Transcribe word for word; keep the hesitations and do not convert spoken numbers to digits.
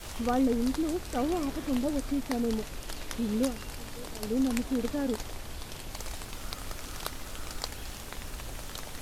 వాళ్ళ ఇంట్లో స్టవ్ ఆపకుండా వచ్చేసానేమో. ఇల్లు వాళ్ళు నన్ను తిడతారు.